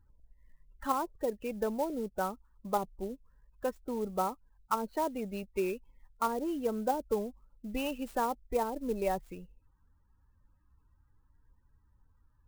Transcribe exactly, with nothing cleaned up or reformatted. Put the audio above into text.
ਖ਼ਾਸ ਕਰਕੇ ਦੱਮੋ ਨੂੰ ਤਾਂ ਬਾਪੂ, ਕਸਤੂਰਬਾ, ਆਸ਼ਾ ਦੀਦੀ ਤੇ ਆਰੀਯਮਦਾ ਤੋਂ ਬੇਹਿਸਾਬ ਪਿਆਰ ਮਿਲਿਆ ਸੀ.